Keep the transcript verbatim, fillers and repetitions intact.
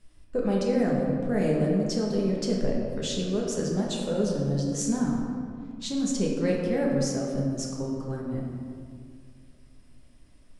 But my dear Ellen, pray lend Matilda your tippet, for she looks as much frozen as the snow. She must take great care of herself in this cold climate.